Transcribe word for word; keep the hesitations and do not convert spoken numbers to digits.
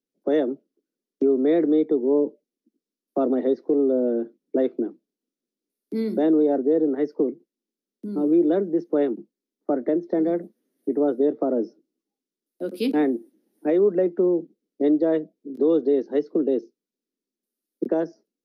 poem, you made me to go for my high school uh, life, ma'am. Mm. When we are there in high school, mm. uh, we learned this poem. For tenth standard, it was there for us. Okay. And I would like to enjoy those days, high school days, because